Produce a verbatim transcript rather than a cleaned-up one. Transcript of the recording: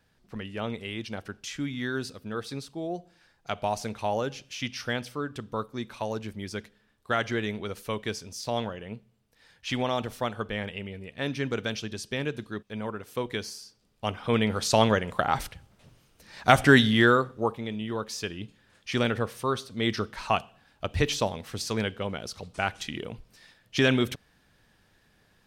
From a young age, and after two years of nursing school at Boston College, she transferred to Berklee College of Music, graduating with a focus in songwriting. She went on to front her band Amy and the Engine, but eventually disbanded the group in order to focus on honing her songwriting craft. After a year working in New York City, she landed her first major cut, a pitch song for Selena Gomez called Back to You. She then moved to